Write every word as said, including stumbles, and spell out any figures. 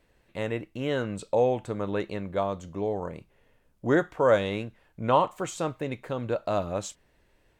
and it ends ultimately in God's glory. We're praying not for something to come to us,